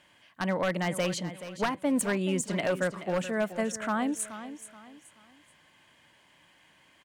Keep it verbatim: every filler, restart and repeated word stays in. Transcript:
Under organization, weapons were used in over a quarter of those crimes.